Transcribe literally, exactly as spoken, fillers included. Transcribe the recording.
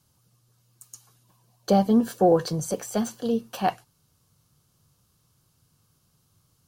Devin fought and successfully kept